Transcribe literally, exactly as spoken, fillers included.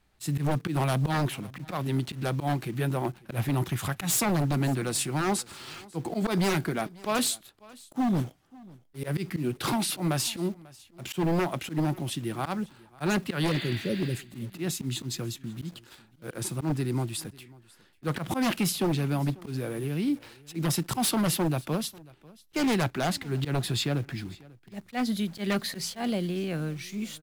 s'est développée dans la banque, sur la plupart des métiers de la banque, et bien dans, elle a fait une entrée fracassante dans le domaine de l'assurance. Donc on voit bien que la Poste couvre, et avec une transformation absolument, absolument considérable, à l'intérieur, encore une fois, de la fidélité à ses missions de service public, euh, un certain nombre d'éléments du statut. Donc la première question que j'avais envie de poser à Valérie, c'est que dans cette transformation de la Poste, quelle est la place que le dialogue social a pu jouer ? La place du dialogue social, elle est euh, juste